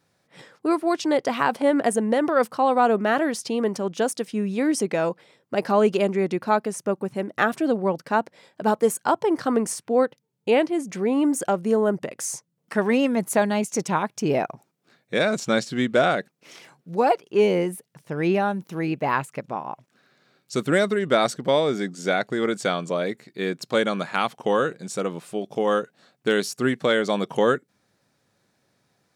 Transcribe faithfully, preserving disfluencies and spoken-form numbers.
We were fortunate to have him as a member of Colorado Matters team until just a few years ago. My colleague Andrea Dukakis spoke with him after the World Cup about this up-and-coming sport and his dreams of the Olympics. Kareem, it's so nice to talk to you. Yeah, it's nice to be back. What is three-on-three basketball? So three-on-three basketball is exactly what it sounds like. It's played on the half court instead of a full court. There's three players on the court.